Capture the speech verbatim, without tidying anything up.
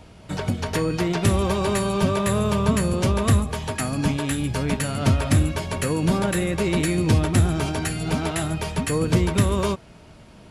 কলি গো আমি হইলাম তোমারে দিওয়ানা কলি গো।